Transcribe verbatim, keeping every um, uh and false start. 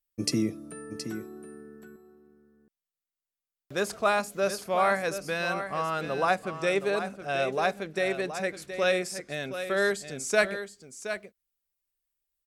to you, to you. This class thus this far class has thus been far has on been the life of David. Life of David, uh, life of David uh, life takes of David place takes in place first and second. And second.